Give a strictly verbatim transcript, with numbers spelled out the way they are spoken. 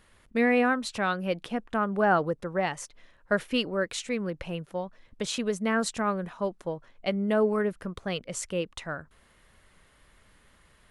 Mary Armstrong had kept on well with the rest. Her feet were extremely painful, but she was now strong and hopeful, and no word of complaint escaped her.